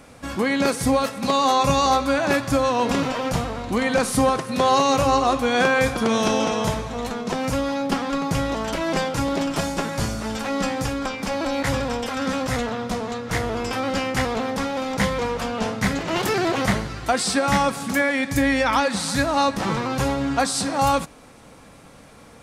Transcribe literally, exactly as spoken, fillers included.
والأصوات ما رميتهم والأصوات ما رميتهم الشاف نيتي عالجاب الشاف